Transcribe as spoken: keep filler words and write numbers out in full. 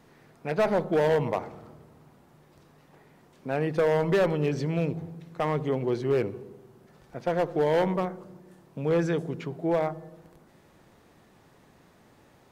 Nataka kuwaomba na nitawaombea Mwenyezi Mungu kama kiongozi wenu. Nataka kuwaomba muweze kuchukua